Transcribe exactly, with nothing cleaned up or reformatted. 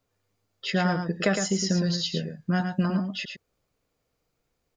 Tu as un peu cassé ce monsieur, maintenant tu...